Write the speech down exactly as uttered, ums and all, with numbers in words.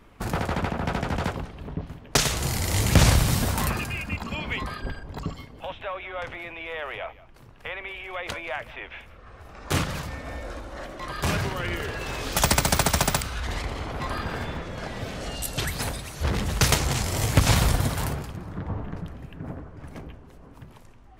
Moving. Hostile U A V in the area. Enemy U A V active. Right here.